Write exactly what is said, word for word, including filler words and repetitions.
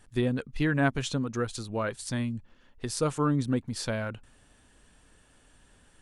Then Pir Napishtim addressed his wife, saying, "His sufferings make me sad.